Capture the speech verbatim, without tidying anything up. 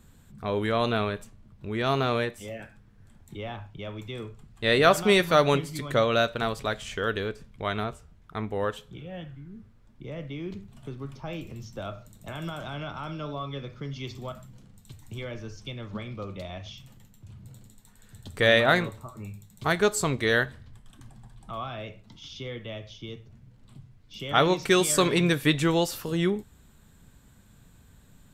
Oh, we all know it. We all know it. Yeah. Yeah, yeah, we do. Yeah, he asked me if I wanted to collab, and I was like, sure, dude. Why not? I'm bored. Yeah, dude. Yeah, dude. Because we're tight and stuff. And I'm not, I'm not, I'm no longer the cringiest one here as a skin of Rainbow Dash. Okay, I'm, I got some gear. Alright, share that shit. Share I will kill some individuals for you.